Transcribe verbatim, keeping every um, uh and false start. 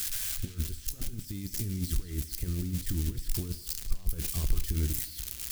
where discrepancies in these rates can lead to riskless profit opportunities.